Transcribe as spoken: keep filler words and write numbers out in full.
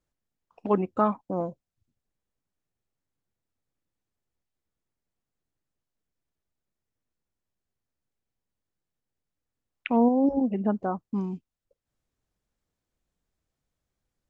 뭐니까? 어. 어, 괜찮다. 음.